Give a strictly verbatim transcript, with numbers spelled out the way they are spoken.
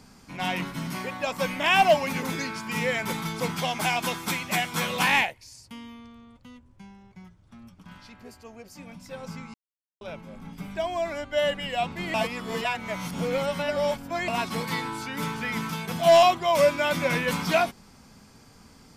knife. It doesn't matter when you reach the end, so come have a seat and relax. She pistol whips you and tells you you clever. Don't worry, baby, I'll be right young. Her little face, I shall in too deep. It's all going under, you just